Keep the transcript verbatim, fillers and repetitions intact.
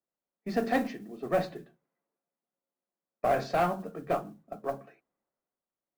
His attention was arrested by a sound that began abruptly.